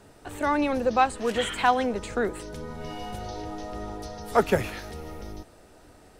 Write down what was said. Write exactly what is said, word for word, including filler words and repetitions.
throwing you under the bus. We're just telling the truth. Okay.